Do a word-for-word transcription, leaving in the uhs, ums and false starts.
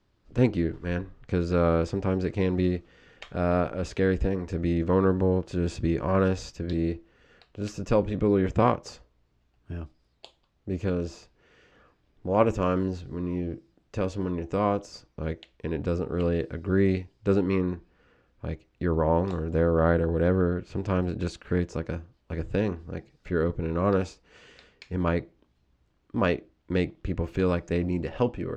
Thank you, man, because uh, sometimes it can be uh, a scary thing to be vulnerable, to just be honest, to be just to tell people your thoughts. Yeah. Because a lot of times when you tell someone your thoughts, like, and it doesn't really agree, doesn't mean like you're wrong or they're right or whatever. Sometimes it just creates like a like a thing. Like if you're open and honest, it might might make people feel like they need to help you or